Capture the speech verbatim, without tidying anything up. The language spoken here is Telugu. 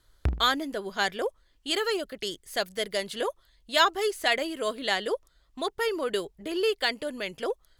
ఆనంద్ వుహార్లో ఇరవై ఒకటి సఫ్దర్జంగ్లో యాభై సడై రోహిల్లాలో ముప్పై మూడు ఢిల్లీ కంటోన్మెంట్లో